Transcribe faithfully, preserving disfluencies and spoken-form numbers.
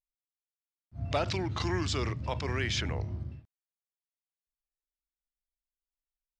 Battle cruiser operational.